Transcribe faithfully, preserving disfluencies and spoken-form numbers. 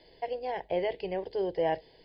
Eragina ederki neurtu dute arkeologoek.